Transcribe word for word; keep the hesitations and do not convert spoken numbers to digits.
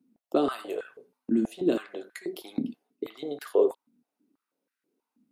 Par ailleurs, le village de Kuching est limitrophe